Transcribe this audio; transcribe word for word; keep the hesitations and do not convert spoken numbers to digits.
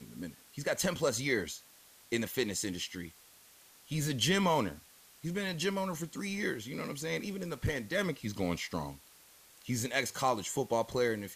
in a minute. He's got ten plus years in the fitness industry. He's a gym owner. He's been a gym owner for three years. You know what I'm saying? Even in the pandemic, he's going strong. He's an ex-college football player. And if